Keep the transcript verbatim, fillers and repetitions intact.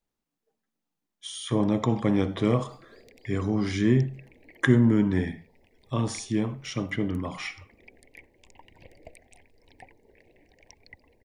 Son accompagnateur est Roger Quemener, ancien champion de marche.